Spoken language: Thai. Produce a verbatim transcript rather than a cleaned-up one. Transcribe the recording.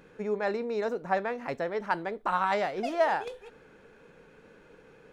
ยูแมรี่มีแล้วสุดท้ายแม่งหายใจไม่ทันแม่งตายอ่ะไอ้เหี้ย